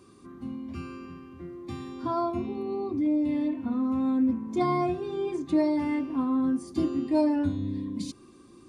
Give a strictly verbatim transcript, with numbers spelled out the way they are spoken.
Holding on, the days drag on, stupid girl.